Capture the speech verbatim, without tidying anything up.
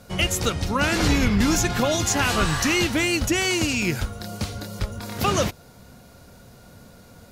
It's the brand new Music Hall Tavern D V D! Full of